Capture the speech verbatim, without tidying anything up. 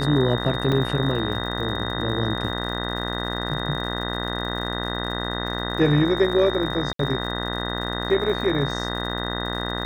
desnudo, aparte me enfermaría. No, no aguanto. Bien, yo te tengo otra entonces a ti. ¿Qué prefieres?